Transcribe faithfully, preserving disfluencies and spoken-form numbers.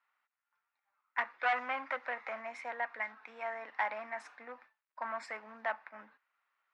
Actualmente pertenece a la plantilla del Arenas Club como segunda punta.